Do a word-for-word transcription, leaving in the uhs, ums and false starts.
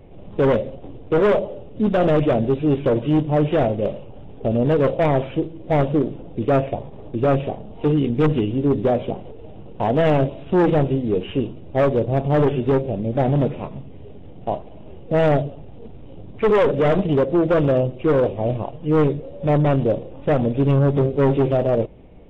对不对？不过一般来讲，就是手机拍下来的，可能那个画素画素比较少，比较少，就是影片解析度比较小。好，那数位相机也是，还有个它拍的时间可能没办法那么长。好，那这个软体的部分呢就还好，因为慢慢的，像我们今天会跟各位介绍到的。